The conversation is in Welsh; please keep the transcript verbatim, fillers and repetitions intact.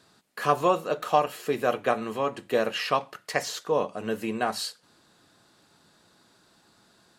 Cafodd y corff ei ddarganfod ger siop Tesco yn y ddinas.